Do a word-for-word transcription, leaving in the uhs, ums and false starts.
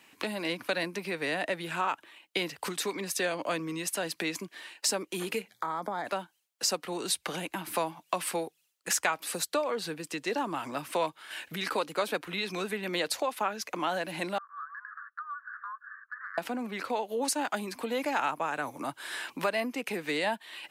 Det han ikke, hvordan det kan være, at vi har et kulturministerium og en minister i spidsen, som ikke arbejder, så blodet springer for at få skabt forståelse, hvis det er det, der mangler for vilkår. Det kan også være politisk modvilje, men jeg tror faktisk, at meget af det handler om, hvad for nogle vilkår Rosa og hendes kollegaer arbejder under. Hvordan det kan være,